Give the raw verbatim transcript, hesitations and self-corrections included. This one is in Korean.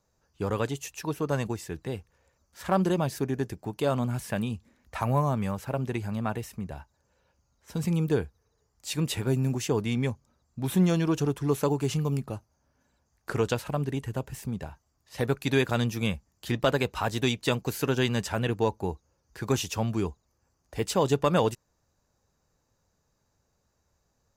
여러 가지 추측을 쏟아내고 있을 때 사람들의 말소리를 듣고 깨어난 하산이 당황하며 사람들을 향해 말했습니다. 선생님들, 지금 제가 있는 곳이 어디이며 무슨 연유로 저를 둘러싸고 계신 겁니까? 그러자 사람들이 대답했습니다. 새벽 기도에 가는 중에 길바닥에 바지도 입지 않고 쓰러져 있는 자네를 보았고 그것이 전부요. 대체 어젯밤에 어디...